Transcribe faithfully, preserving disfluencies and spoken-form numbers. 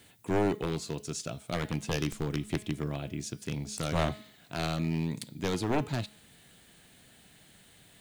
grew all sorts of stuff. I reckon thirty, forty, fifty varieties of things. So wow. um, there was a real passion